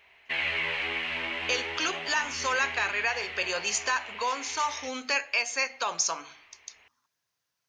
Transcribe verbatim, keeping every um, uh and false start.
El club lanzó la carrera del periodista Gonzo Hunter S. Thompson.